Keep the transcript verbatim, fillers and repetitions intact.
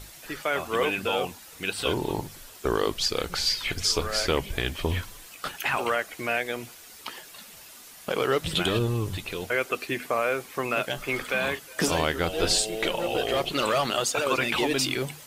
T five oh, rope, though. Oh, the rope sucks. It's like so painful. Ow. Wrecked Magnum. Wait, what rope did you get to kill? I got the T five from that okay. pink bag. Oh, I got the skull. That dropped in the realm, and I said I was gonna give it to you.